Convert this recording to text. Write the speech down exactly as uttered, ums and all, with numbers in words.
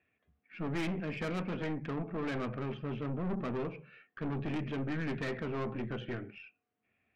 Sovint això representa un problema per als desenvolupadors que n'utilitzen biblioteques o aplicacions.